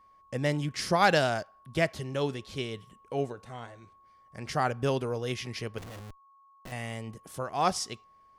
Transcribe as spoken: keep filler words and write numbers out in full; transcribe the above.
And then you try to get to know the kid over time and try to build a relationship with him. And for us, it